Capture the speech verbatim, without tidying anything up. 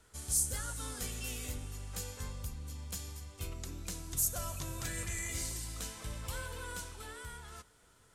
stumbling in, stumbling in.